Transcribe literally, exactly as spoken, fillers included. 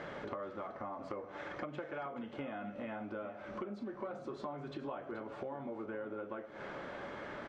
guitars dot com. So come check it out when you can, and uh, put in some requests of songs that you'd like. We have a forum over there that I'd like